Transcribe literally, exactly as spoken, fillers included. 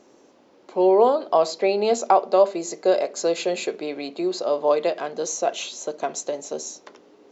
prolonged or strenuous outdoor physical exertion should be reduced or avoided under such circumstances